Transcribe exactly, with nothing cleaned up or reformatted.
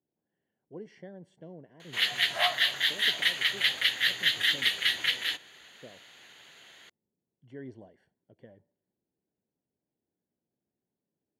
What is Sharon Stone adding? So, Jerry's life, okay?